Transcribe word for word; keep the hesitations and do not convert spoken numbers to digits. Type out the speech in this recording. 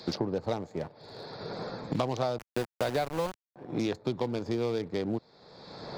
el sur de Francia. Vamos a detallarlo y estoy convencido de que